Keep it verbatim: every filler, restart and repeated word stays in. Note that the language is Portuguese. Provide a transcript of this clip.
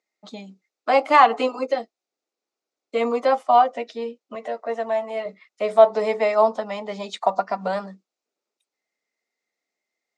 Aqui. Mas, cara, tem muita tem muita foto aqui, muita coisa maneira. Tem foto do Réveillon também, da gente em Copacabana.